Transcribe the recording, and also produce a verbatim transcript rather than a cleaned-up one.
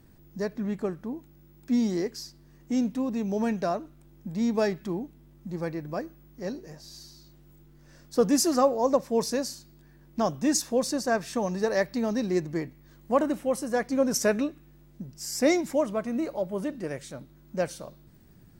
that will be equal to P x into the moment arm d by two divided by L s. So, this is how all the forces. Now, these forces I have shown, these are acting on the lathe bed. What are the forces acting on the saddle? Same force, but in the opposite direction, that is all.